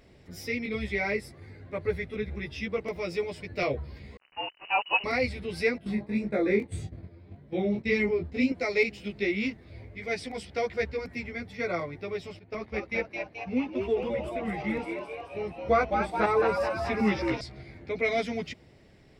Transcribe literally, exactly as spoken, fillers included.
cem milhões de reais para a Prefeitura de Curitiba para fazer um hospital. Mais de duzentos e trinta leitos, vão ter trinta leitos de U T I e vai ser um hospital que vai ter um atendimento geral. Então vai ser um hospital que vai ter muito volume de cirurgias com quatro salas cirúrgicas. Então para nós é um motivo